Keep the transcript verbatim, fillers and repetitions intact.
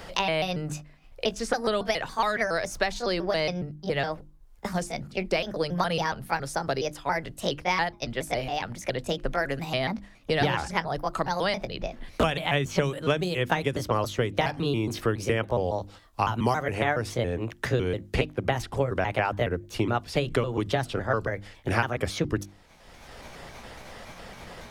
And it's just a little bit harder, especially when, you know, listen, you're dangling money out in front of somebody. It's hard to take that and just say, hey, I'm just going to take the bird in the hand. You know, yeah. Which is kind of like what Carmelo Anthony did. But uh, so let me, if I get this model straight, that means, for example, uh, Marvin Harrison could pick the best quarterback out there to team up, say, go with Justin Herbert and have like a super